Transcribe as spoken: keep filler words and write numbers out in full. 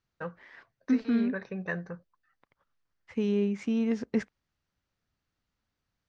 ¿no? Sí, Ujú. igual que Encanto. Sí, sí, es, es